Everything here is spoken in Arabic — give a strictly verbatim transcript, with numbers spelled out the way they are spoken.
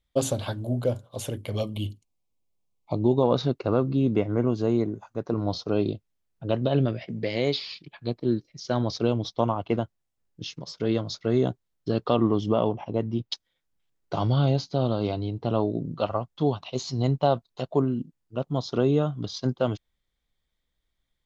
مثلا حجوجة، قصر الكبابجي. حجوجة وقصر الكبابجي بيعملوا زي الحاجات المصرية. الحاجات بقى اللي ما بحبهاش الحاجات اللي تحسها مصرية مصطنعة كده، مش مصرية مصرية، زي كارلوس بقى والحاجات دي. طعمها يا اسطى يعني انت لو جربته هتحس ان انت بتاكل حاجات مصرية بس انت مش